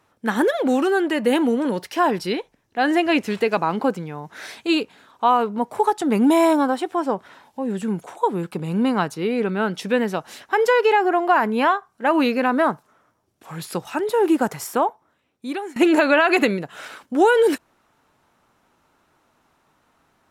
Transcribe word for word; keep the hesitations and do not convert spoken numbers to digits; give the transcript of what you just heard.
나는 모르는데 내 몸은 어떻게 알지? 라는 생각이 들 때가 많거든요. 이, 아, 뭐, 코가 좀 맹맹하다 싶어서, 어, 요즘 코가 왜 이렇게 맹맹하지? 이러면 주변에서 환절기라 그런 거 아니야? 라고 얘기를 하면, 벌써 환절기가 됐어? 이런 생각을 하게 됩니다. 뭐였는데?